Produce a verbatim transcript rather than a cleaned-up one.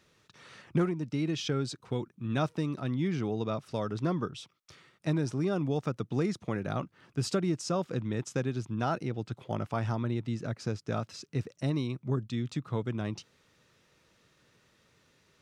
noting the data shows, quote, nothing unusual about Florida's numbers. And as Leon Wolf at The Blaze pointed out, the study itself admits that it is not able to quantify how many of these excess deaths, if any, were due to COVID nineteen.